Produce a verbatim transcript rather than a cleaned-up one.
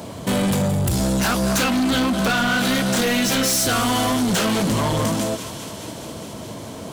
How come nobody plays a song no more?